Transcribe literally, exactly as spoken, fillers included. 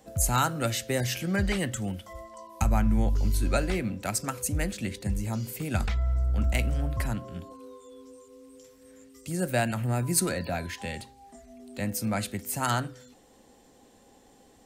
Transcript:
Zahn oder Speer schlimme Dinge tun, aber nur um zu überleben. Das macht sie menschlich, denn sie haben Fehler und Ecken und Kanten. Diese werden auch nochmal visuell dargestellt, denn zum Beispiel Zahn